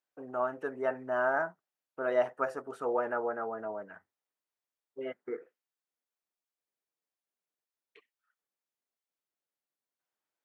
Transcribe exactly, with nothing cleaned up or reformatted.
No entendía nada, pero ya después se puso buena, buena, buena, buena. Eh,